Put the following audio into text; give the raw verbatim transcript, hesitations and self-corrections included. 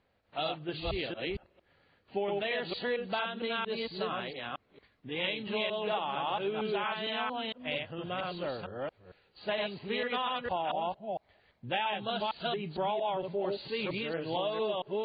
of the shield. For there stood by me this night the angel of God, whose I am and whom I serve, saying, Fear not, Paul, thou must be brought before Caesar, and lo,